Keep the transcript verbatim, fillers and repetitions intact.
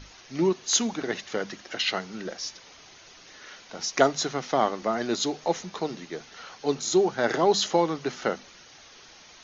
nur zu gerechtfertigt erscheinen lässt. Das ganze Verfahren war eine so offenkundige und so herausfordernde